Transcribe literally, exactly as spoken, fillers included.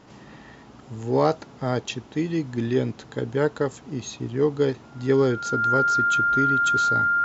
влад а четыре глент кобяков и серега делаются двадцать четыре часа